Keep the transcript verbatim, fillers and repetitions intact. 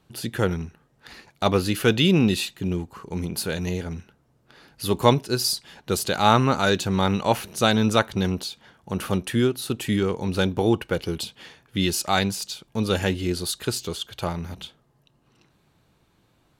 Sie können, aber sie verdienen nicht genug, um ihn zu ernähren. So kommt es, dass der arme alte Mann oft seinen Sack nimmt und von Tür zu Tür um sein Brot bettelt, wie es einst unser Herr Jesus Christus getan hat.